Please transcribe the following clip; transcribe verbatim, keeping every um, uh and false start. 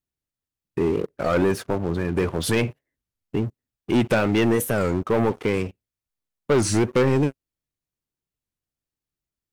Sí, hables Juan José, de José, ¿sí? Y también están como que, pues se puede